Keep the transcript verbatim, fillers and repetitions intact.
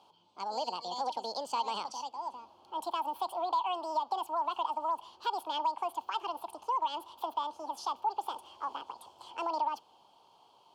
I will leave that vehicle, which will be inside my house. In two thousand six, Uribe earned the uh, Guinness World Record as the world's heaviest man, weighing close to five hundred sixty kilograms. Since then, he has shed forty percent of that weight. I'm Juanita Raj.